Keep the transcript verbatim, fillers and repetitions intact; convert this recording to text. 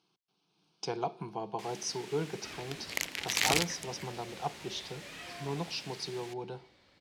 Der Lappen war bereits so ölgetränkt, dass alles, was man damit abwischte, nur noch schmutziger wurde.